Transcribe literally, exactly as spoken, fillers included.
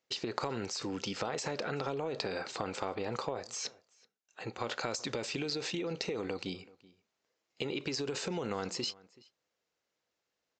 Willkommen zu Die Weisheit anderer Leute von Fabian Kreuz, ein Podcast über Philosophie und Theologie. In Episode fünfundneunzig